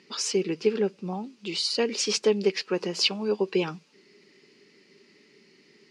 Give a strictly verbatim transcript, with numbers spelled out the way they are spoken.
forcer le développement du seul système d'exploitation européen.